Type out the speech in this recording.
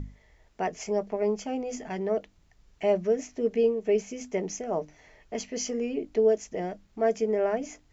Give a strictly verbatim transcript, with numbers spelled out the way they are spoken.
But Singaporean Chinese are not averse to being racist themselves, especially towards the marginalised